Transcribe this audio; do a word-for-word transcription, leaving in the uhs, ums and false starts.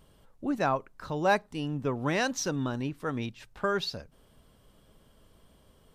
without collecting the ransom money from each person.